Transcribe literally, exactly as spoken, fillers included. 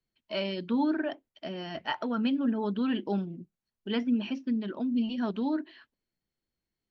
آه، دور آه، اقوى منه اللي هو دور الام، ولازم يحس ان الام ليها دور